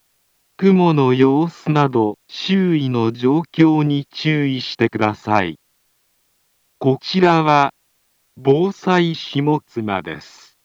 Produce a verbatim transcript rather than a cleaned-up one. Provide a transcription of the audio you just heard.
雲の様子など周囲の状況に注意してください。こちらは防災下妻です。